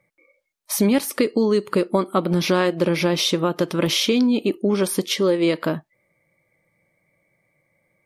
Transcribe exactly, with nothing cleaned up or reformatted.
С мерзкой улыбкой он обнажает дрожащего от отвращения и ужаса человека.